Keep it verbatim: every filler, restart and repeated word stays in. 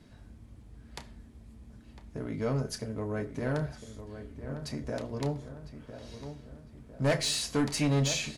There we go. That's going to go right there. Go right there. Take that a little. Take that a little. Next, thirteen inch